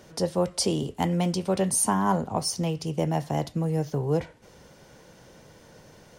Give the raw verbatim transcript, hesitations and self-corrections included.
dy fod ti yn mynd i fod yn sâl os wnei di ddim yfed mwy o ddŵr.